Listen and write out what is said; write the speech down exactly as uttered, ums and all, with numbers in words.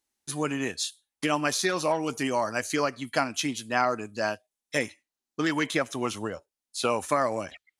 is what it is. You know, my sales are what they are. And I feel like you've kind of changed the narrative that, hey, let me wake you up to what's real. So far away.